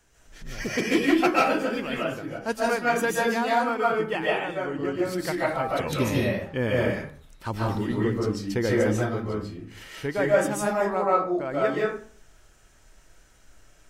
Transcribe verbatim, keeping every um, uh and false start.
하지만 이사장이 하는 말은 게 아니고 연수가 같았죠. 예. 예. 다분히 노린 거지. 제가 이상한 거지. 제가 이상한 거라고.